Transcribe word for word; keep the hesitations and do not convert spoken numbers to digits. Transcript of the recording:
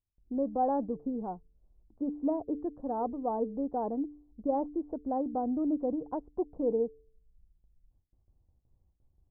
में बड़ा दुखी हा जिसलै इक खराब वाल्व दे कारण गैस दी सप्लाई बंद होने करी अस भुक्खे रेह्।